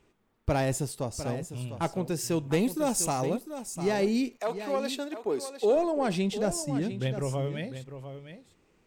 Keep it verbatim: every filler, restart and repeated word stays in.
para essa situação. Essa situação. Aconteceu, hum. dentro, Aconteceu da sala, dentro da sala. E aí é o que o Alexandre pôs. Ou um agente da C I A. Bem provavelmente. Bem provavelmente.